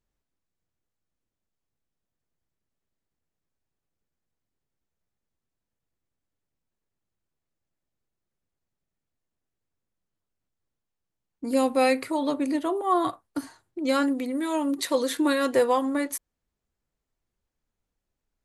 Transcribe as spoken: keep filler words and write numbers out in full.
Ya belki olabilir ama yani bilmiyorum, çalışmaya devam mı etsem?